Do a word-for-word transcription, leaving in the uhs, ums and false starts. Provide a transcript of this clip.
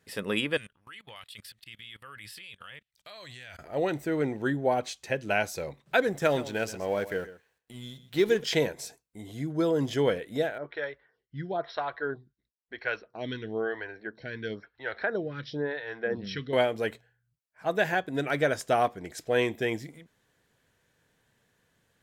recently, even rewatching some T V you've already seen, right? Oh, yeah. I went through and rewatched Ted Lasso. I've been telling Janessa, my wife here, give it a chance. You will enjoy it. Yeah, okay. You watch soccer because I'm in the room and you're kind of, you know, kind of watching it, and then mm-hmm. she'll go out and be like, how'd that happen? Then I got to stop and explain things.